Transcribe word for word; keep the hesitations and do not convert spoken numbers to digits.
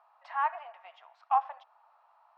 Target individuals often